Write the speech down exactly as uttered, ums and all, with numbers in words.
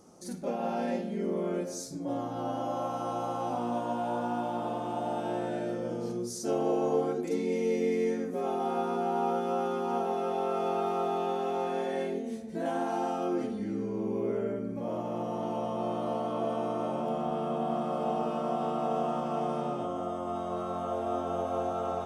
by your smile so divine. Now you're mine.